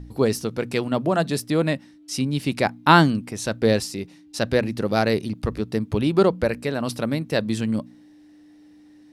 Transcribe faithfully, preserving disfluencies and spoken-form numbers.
questo, perché una buona gestione significa anche sapersi, saper ritrovare il proprio tempo libero, perché la nostra mente ha bisogno